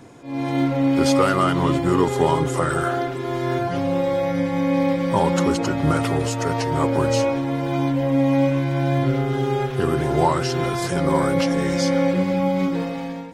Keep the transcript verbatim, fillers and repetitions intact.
The skyline was beautiful on fire. All twisted metal stretching upwards. Everything washed in a thin orange haze.